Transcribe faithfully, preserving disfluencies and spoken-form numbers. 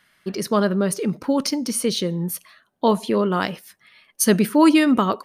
It is one of the most important decisions of your life. So before you embark